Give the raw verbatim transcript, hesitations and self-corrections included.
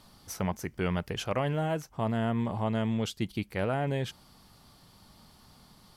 szemacipőmet és aranyláz, hanem, hanem most így ki kell állni, és